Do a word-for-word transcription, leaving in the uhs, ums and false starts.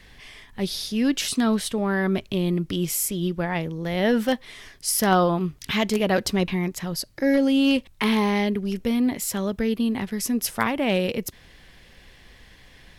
a huge snowstorm in B C where I live, so I had to get out to my parents' house early, and we've been celebrating ever since Friday. It's